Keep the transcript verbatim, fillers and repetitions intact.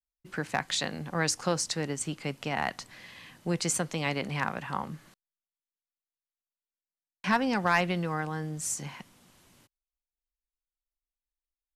perfection, or as close to it as he could get, which is something I didn't have at home. Having arrived in New Orleans,